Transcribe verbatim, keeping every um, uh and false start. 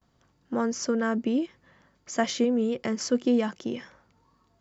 Monsunabe Sashimi and Sukiyaki